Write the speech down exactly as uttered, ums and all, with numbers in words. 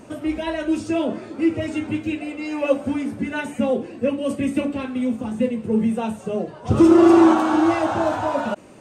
Migalha no chão, e desde pequenininho eu fui inspiração. Eu mostrei seu caminho fazendo improvisação.